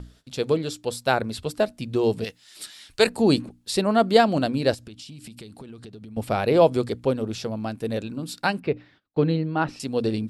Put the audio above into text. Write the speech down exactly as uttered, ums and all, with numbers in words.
cioè voglio spostarmi, spostarti dove? Per cui se non abbiamo una mira specifica in quello che dobbiamo fare, è ovvio che poi non riusciamo a mantenerli, non, anche con il massimo delle